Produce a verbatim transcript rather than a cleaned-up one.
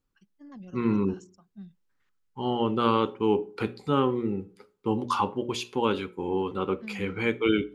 베트남 여러 번 갔다 음, 왔어. 응. 어, 나도 베트남 너무 가보고 싶어가지고, 나도 응. 계획을